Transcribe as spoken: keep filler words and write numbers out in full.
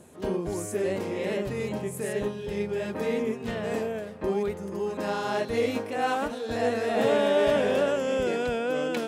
وفي ثانية تنسى اللي ما بينا وتهون عليك أحلام.